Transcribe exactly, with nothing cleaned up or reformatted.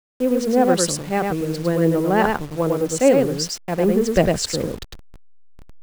He was never so happy as when in the lap of one of the sailors, having his back stroked.